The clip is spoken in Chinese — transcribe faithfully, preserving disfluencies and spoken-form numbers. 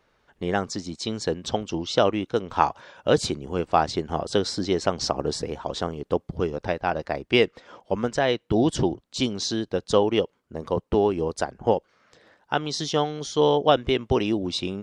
你让自己精神充足，效率更好，而且你会发现哈，这个世界上少了谁，好像也都不会有太大的改变。我们在独处静思的周六，能够多有斩获。阿明师兄说万变不离五行，